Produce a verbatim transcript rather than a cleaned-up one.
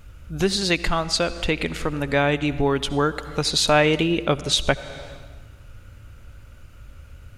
This is a concept taken from the Guy Debord's work, The Society of the Spectrum.